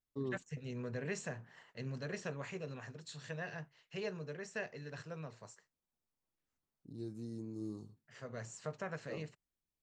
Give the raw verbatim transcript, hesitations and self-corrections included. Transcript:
مم. اكتشفت ان المدرسه المدرسه الوحيده اللي ما حضرتش الخناقه هي المدرسه اللي داخله لنا الفصل. يا ديني. فبس فابتدى فايه، طب